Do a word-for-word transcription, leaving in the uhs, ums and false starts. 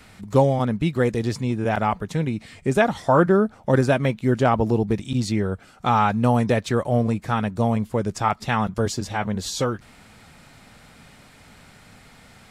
go on and be great. They just needed that opportunity. Is that harder, or does that make your job a little bit easier, uh, knowing that you're only kind of going for the top talent versus having to search?